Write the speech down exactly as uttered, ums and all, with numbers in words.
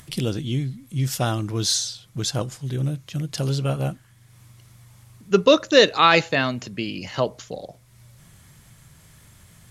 that you you found was was helpful. Do you want to do you want to tell us about that? The book that I found to be helpful